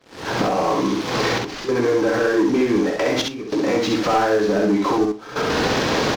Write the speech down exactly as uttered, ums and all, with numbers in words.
Um, minimum to her, maybe an edgy, some edgy fires, that'd be cool.